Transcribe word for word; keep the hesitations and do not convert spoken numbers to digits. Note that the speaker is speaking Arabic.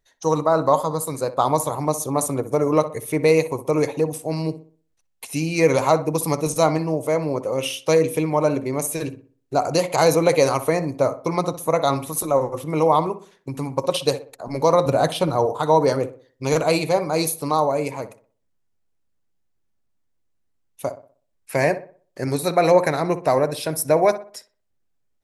شغل بقى البواخر مثلا زي بتاع مسرح مصر مثلا، اللي بيفضلوا يقول لك افيه بايخ ويفضلوا يحلبوا في امه كتير لحد بص ما تزهق منه، فاهم، وما تبقاش طايق الفيلم ولا اللي بيمثل. لا ضحك، عايز اقول لك يعني حرفيا انت طول ما انت بتتفرج على المسلسل او الفيلم اللي هو عامله، انت ما بتبطلش ضحك، مجرد رياكشن او حاجه هو بيعملها من غير اي فاهم اي اصطناع واي حاجه. ف... فاهم. المسلسل بقى اللي هو كان عامله بتاع ولاد الشمس دوت،